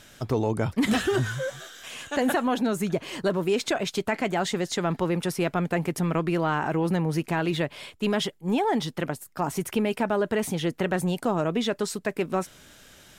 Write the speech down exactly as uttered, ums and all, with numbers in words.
A to loga. Ten sa možno zíde. Lebo vieš čo, ešte taká ďalšia vec, čo vám poviem, čo si ja pamätám, keď som robila rôzne muzikály, že ty máš nielen, že treba klasický make-up, ale presne, že treba z niekoho robíš a to sú také vlastne